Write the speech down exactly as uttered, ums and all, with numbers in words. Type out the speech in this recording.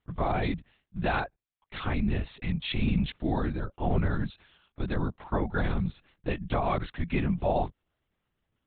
provide that kindness and change for their owners, but there were programs that dogs could get involved